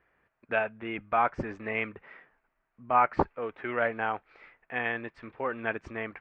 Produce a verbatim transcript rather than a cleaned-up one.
that the box is named box oh two right now, and it's important that it's named